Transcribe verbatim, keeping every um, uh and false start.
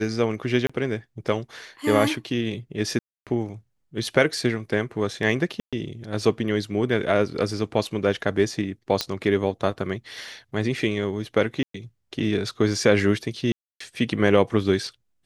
vezes é o único jeito de aprender. Então, eu É, acho que esse tempo, eu espero que seja um tempo, assim, ainda que as opiniões mudem, às, às vezes eu posso mudar de cabeça e posso não querer voltar também. Mas enfim, eu espero que, que as coisas se ajustem, que fique melhor para os dois.